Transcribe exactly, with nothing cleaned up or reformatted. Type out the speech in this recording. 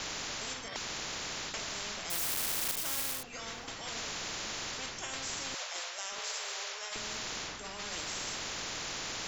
Lee Name as Chung Yong-ho, Victor Su and Lau Su Leng Doris.